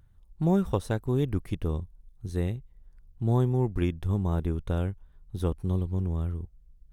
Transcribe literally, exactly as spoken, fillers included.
মই সঁচাকৈয়ে দুঃখিত যে মই মোৰ বৃদ্ধ মা-দেউতাৰ যত্ন ল'ব নোৱাৰো।